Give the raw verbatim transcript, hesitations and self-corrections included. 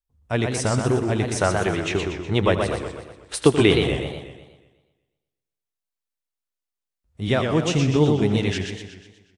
Александру Александровичу Небодяю. Вступление. Я очень долго не решил.